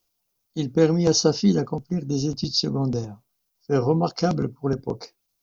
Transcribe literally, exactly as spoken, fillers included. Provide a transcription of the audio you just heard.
Il permit à sa fille d'accomplir des études secondaires, fait remarquable pour l'époque.